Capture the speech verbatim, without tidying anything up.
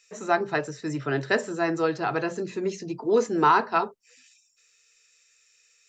zu sagen, falls es für Sie von Interesse sein sollte. Aber das sind für mich so die großen Marker.